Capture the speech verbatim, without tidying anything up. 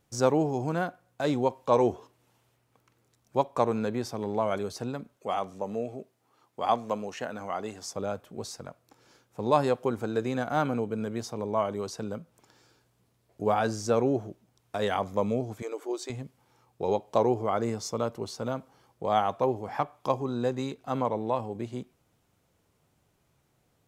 عزروه هنا أي وقروه، وقروا النبي صلى الله عليه وسلم وعظموه وعظموا شأنه عليه الصلاة والسلام. فالله يقول: فالذين آمنوا بالنبي صلى الله عليه وسلم وعزروه أي عظموه في نفوسهم ووقروه عليه الصلاة والسلام وأعطوه حقه الذي أمر الله به